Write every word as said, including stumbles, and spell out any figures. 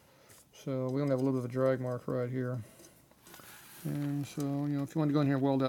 So we only have a little bit of a drag mark right here. And so, you know, if you want to go in here and weld